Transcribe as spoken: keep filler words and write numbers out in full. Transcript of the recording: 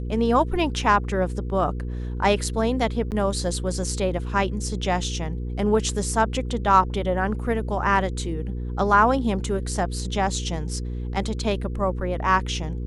In the opening chapter of the book, I explained that hypnosis was a state of heightened suggestion in which the subject adopted an uncritical attitude, allowing him to accept suggestions and to take appropriate action.